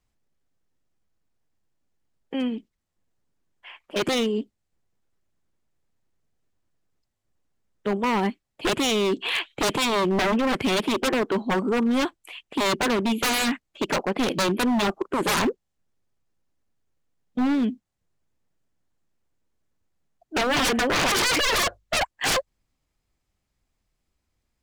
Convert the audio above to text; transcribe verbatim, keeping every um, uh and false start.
Ừ, thế thì đúng rồi. Thế thì thế thì nếu như mà thế thì bắt đầu từ Hồ Gươm nhá. Thì bắt đầu đi ra thì cậu có thể đến Văn Miếu Quốc Tử Giám. Ừ, đúng rồi, đúng rồi.